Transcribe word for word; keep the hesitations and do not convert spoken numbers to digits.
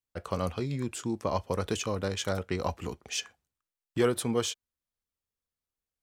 و کانال‌های یوتیوب و آپارات چهارده شرقی آپلود میشه. یادتون باشه